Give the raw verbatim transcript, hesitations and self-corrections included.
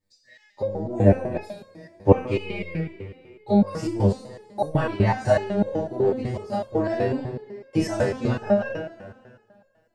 como una relación. Porque, como decimos, como alianza, como disfrazada por algo que sabe que van a dar.